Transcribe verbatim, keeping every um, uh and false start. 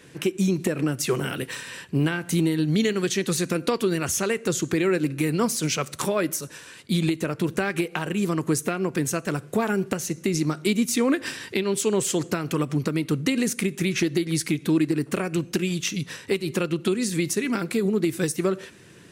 anche internazionale. Nati nel millenovecentosettantotto nella saletta superiore del Genossenschaft-Kreuz, i Literaturtage arrivano quest'anno, pensate, alla quarantasettesima edizione, e non sono soltanto l'appuntamento delle scrittrici e degli scrittori, delle traduttrici e dei traduttori svizzeri, ma anche uno dei festival